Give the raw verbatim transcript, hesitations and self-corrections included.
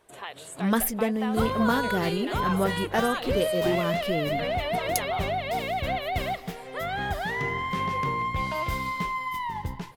Macidano-inĩ ma ngari Mwangi arokire eri wa keri.